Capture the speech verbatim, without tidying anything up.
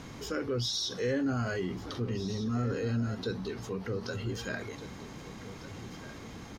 ފަގޮސް އޭނާއަށް ކުރި ނިމާލް އޭނާއަށް ދިން ފޮޓޯތައް ހިފައިގެން